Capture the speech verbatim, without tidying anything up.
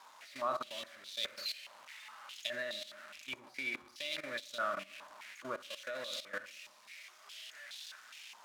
swathes of bone from the face. And then you can see, same with um, with Othello here.